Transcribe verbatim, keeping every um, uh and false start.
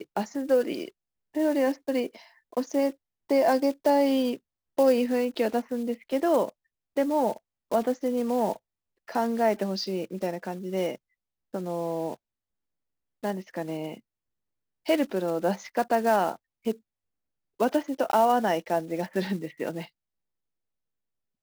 足取り、セロリ足取り教えてあげたいっぽい雰囲気は出すんですけど、でも私にも考えてほしいみたいな感じで、その、なんですかね、ヘルプの出し方がへ私と合わない感じがするんですよね。